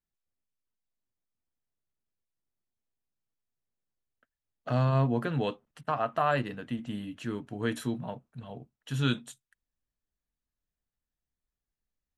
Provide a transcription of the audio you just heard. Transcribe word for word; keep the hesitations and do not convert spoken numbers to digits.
呃，我跟我大大一点的弟弟就不会出毛毛，就是